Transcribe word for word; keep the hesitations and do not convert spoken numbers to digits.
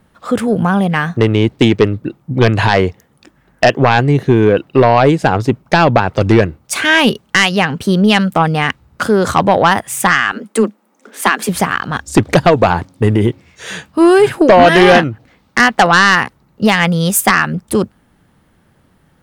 คือถูกมากเลยนะในนี้ตีเป็นเงินไทยแอดวานซ์นี่คือหนึ่งร้อยสามสิบเก้าบาทต่อเดือนใช่อ่ะอย่างพรีเมียมตอนเนี้ยคือเขาบอกว่า สามจุดสามสาม อ่ะสิบเก้าบาทในนี้เฮ้ยถูกมากต่อเดือนอ่ะแต่ว่าอย่างอันนี้ สามจุด